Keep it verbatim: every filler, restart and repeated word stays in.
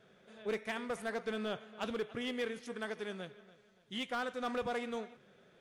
ഒരു ക്യാമ്പസിനകത്ത് നിന്ന്, അതും ഒരു പ്രീമിയർ ഇൻസ്റ്റിറ്റ്യൂട്ടിനകത്ത് നിന്ന്. ഈ കാലത്ത് നമ്മൾ പറയുന്നു